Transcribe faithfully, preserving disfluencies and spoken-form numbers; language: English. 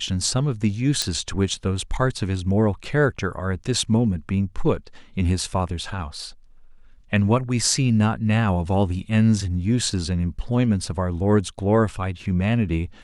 and some of the uses to which those parts of his moral character are at this moment being put in his Father's house. And what we see not now of all the ends and uses and employments of our Lord's glorified humanity